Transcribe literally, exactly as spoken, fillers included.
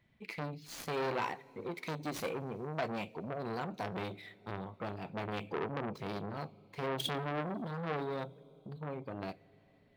Ít khi share lại, ít khi chia sẻ những bài nhạc của mình lắm, tại vì, ờ, gọi là, bài nhạc của mình thì nó theo xu hướng nó hơi, ơ, nó hơi, gọi là